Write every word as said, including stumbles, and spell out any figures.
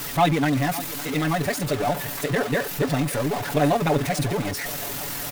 probably be at nine and a half. In my mind, the Texans have played well. They're, they're, they're playing fairly well. What I love about what the Texans are doing is